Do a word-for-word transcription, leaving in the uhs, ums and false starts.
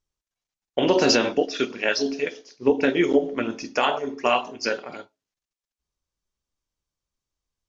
Omdat hij zijn bot verbrijzeld heeft, loopt hij nu rond met een titaniumplaat in zijn arm.